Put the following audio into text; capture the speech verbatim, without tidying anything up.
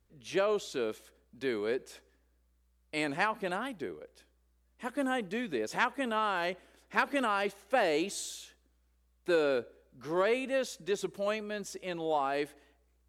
Joseph do it? And how can I do it? How can I do this? How can I, how can I face the greatest disappointments in life